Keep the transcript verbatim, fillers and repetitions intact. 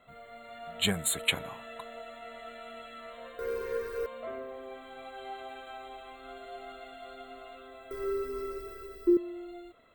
جنس کلاغ.